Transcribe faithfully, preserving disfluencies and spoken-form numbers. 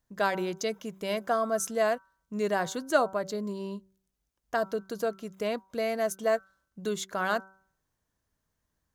गाडयेचें कितेंय काम आसल्यार निराशूच जावपाचें न्ही. तातूंत तुजो कितेंय प्लॅन आसल्यार दुश्काळांत